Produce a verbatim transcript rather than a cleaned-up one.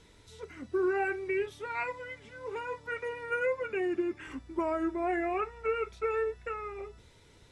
Randy Savage, you have been eliminated by my Undertaker.